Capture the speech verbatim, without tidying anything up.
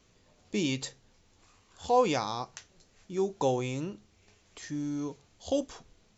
Beat 好夜 You going to hope